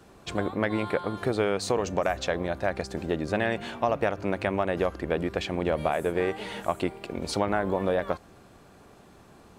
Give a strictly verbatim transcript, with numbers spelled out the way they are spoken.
És meg, meg ilyen közö, szoros barátság miatt elkezdtünk így együtt zenélni. Alapjáraton nekem van egy aktív együttesem, ugye a By The Way, akik szóval gondolják a